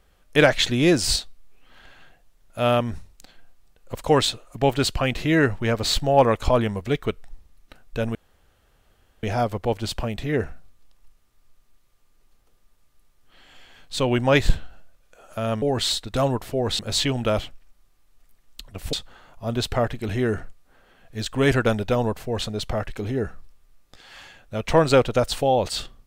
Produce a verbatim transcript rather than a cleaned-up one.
It actually is. Um, of course, above this point here, we have a smaller column of liquid than we, we have above this point here. So we might um, force, the downward force, assume that the force on this particle here is greater than the downward force on this particle here. Now it turns out that that's false.